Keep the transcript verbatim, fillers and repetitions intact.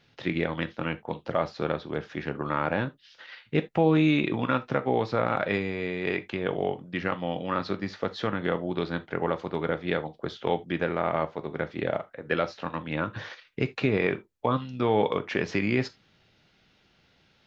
che aumentano il contrasto della superficie lunare. E poi un'altra cosa è che ho, diciamo, una soddisfazione che ho avuto sempre con la fotografia, con questo hobby della fotografia e dell'astronomia, è che quando, cioè, se riesco